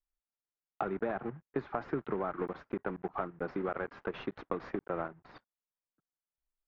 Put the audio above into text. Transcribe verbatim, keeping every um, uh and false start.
A l'hivern és fàcil trobar-lo vestit amb bufandes i barrets teixits pels ciutadans.